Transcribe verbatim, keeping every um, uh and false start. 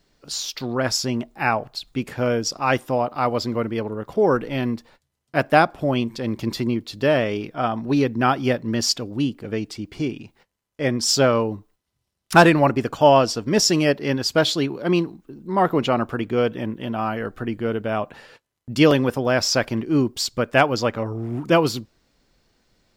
stressing out because I thought I wasn't going to be able to record. And at that point, and continued today, um, we had not yet missed a week of A T P. And so I didn't want to be the cause of missing it. And especially, I mean, Marco and John are pretty good, and, and I are pretty good about dealing with the last second oops, but that was like a, that was